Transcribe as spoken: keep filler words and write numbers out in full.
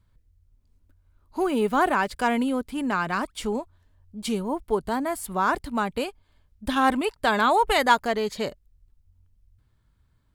હું એવા રાજકારણીઓથી નારાજ છું જેઓ પોતાના સ્વાર્થ માટે ધાર્મિક તણાવો પેદા કરે છે.